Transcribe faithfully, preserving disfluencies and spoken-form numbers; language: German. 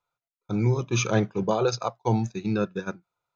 kann nur durch ein globales Abkommen verhindert werden.